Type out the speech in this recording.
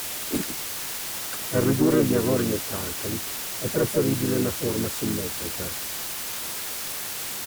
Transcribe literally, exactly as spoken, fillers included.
Per ridurre gli errori nei calcoli è preferibile una forma simmetrica.